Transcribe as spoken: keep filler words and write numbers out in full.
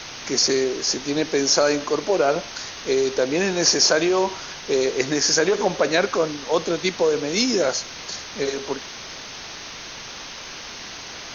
que se, se tiene pensada incorporar, eh, también es necesario, eh, es necesario acompañar con otro tipo de medidas, eh, porque